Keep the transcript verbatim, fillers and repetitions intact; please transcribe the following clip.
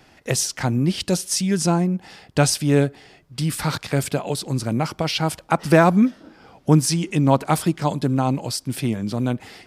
Es kann nicht das Ziel sein, dass wir die Fachkräfte aus unserer Nachbarschaft abwerben und sie in Nordafrika und im Nahen Osten fehlen, sondern